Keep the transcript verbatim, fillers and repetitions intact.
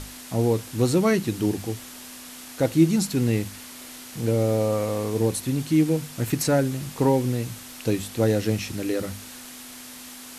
Вот, вызываете дурку, как единственные э, родственники его, официальные, кровные, то есть твоя женщина Лера.